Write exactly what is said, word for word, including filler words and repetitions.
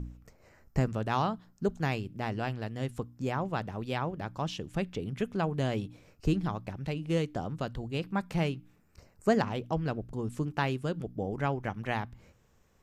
Thêm vào đó, lúc này Đài Loan là nơi Phật giáo và Đạo giáo đã có sự phát triển rất lâu đời, khiến họ cảm thấy ghê tởm và thù ghét McKay. Với lại, ông là một người phương Tây với một bộ râu rậm rạp,